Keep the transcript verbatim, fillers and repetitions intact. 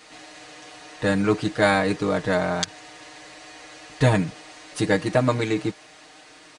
Dan logika itu ada dan. Jika kita memiliki